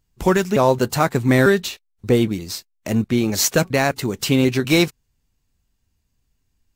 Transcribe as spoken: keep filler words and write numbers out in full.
Reportedly, all the talk of marriage, babies, and being a stepdad to a teenager gave